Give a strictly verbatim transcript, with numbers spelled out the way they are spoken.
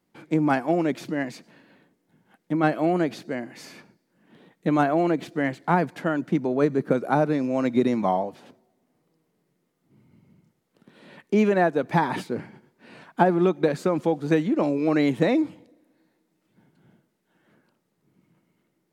in my own experience, in my own experience, in my own experience, I've turned people away because I didn't want to get involved. Even as a pastor, I've looked at some folks and said, you don't want anything.